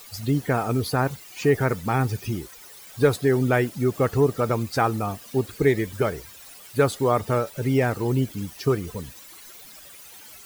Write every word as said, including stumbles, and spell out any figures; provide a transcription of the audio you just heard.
एसडीका अनुसार शेखर बाँझ थिए, जसले उनलाई यो कठोर कदम चाल्न उत्प्रेरित गरे, जसको अर्थ रिया रोनीकी छोरी हुन्।